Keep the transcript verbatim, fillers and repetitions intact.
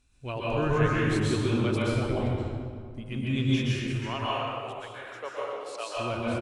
While Pershing was still in West Point, the Indian chief Ronald was making trouble in the southwest.